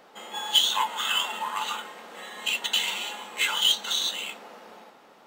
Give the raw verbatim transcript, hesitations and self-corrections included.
Somehow or other, it came just the same.